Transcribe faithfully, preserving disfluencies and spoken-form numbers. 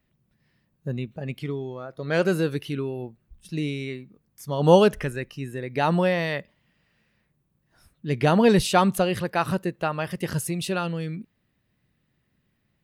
אני, אני כאילו, את אומרת את זה וכאילו, יש לי צמרמורת כזה, כי זה לגמרי, לגמרי לשם צריך לקחת את המערכת יחסים שלנו עם,